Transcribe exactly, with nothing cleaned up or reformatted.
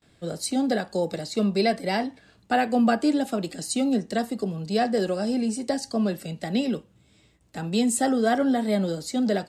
reanudación de la cooperación bilateral para combatir la fabricación y el tráfico mundial de drogas ilícitas como el fentanilo. También saludaron la reanudación de la